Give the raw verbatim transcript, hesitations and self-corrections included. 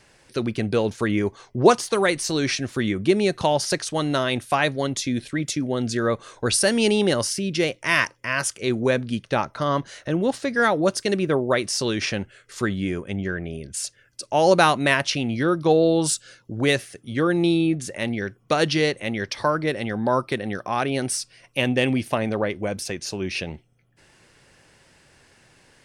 that we can build for you. What's the right solution for you? Give me a call, six one nine, five one two, three two one zero, or send me an email, c j at ask a web geek dot com, and we'll figure out what's going to be the right solution for you and your needs. It's all about matching your goals with your needs and your budget and your target and your market and your audience, and then we find the right website solution